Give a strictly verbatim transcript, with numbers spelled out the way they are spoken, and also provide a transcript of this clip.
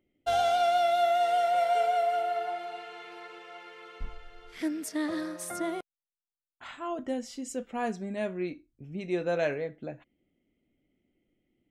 Fantastic. How does she surprise me in every video that I react? Like,